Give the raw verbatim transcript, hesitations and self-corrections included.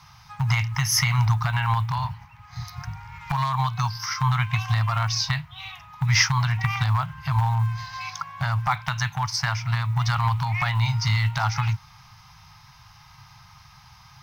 দেখতে সেম দোকানের মতো, পোলাওর মধ্যে সুন্দর একটি ফ্লেভার আসছে, খুবই সুন্দর একটি ফ্লেভার। এবং পাকটা যে করছে আসলে বোঝার মতো উপায় নেই যে এটা আসলে